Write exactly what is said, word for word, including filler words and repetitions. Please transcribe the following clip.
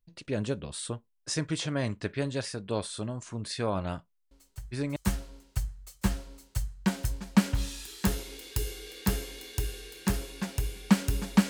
ti piangi addosso. Semplicemente piangersi addosso non funziona. Bisogna